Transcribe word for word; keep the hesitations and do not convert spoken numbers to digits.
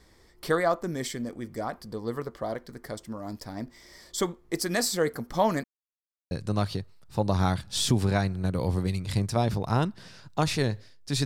carry out the mission that we've got to deliver the product to the customer on time. So it's a necessary component. Dan dacht je, Van der Haar, soeverein naar de overwinning, geen twijfel aan. Als je tussen